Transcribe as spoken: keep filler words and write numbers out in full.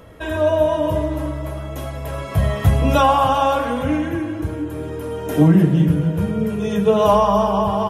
나를 울립니다.